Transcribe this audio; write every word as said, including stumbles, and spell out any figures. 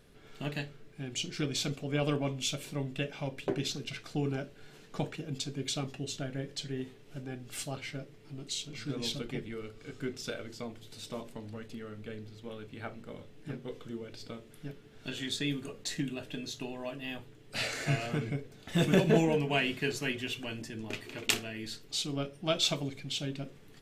Okay. Um, so it's really simple. The other ones, if they're on GitHub, you basically just clone it, copy it into the examples directory, and then flash it, and it's, it's really simple. It'll also give you a, a good set of examples to start from writing your own games as well, if you haven't got, yep. haven't got a clue where to start. Yep. As you see, we've got two left in the store right now. Um, we've got more on the way because they just went in like a couple of days. So let, let's have a look inside it.